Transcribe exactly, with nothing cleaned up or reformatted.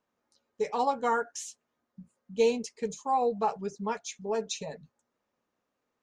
The oligarchs gained control but with much bloodshed.